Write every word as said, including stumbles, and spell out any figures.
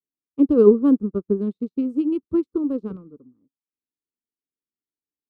Então eu levanto-me para fazer um xixizinho e depois tumba, já não durmo mais.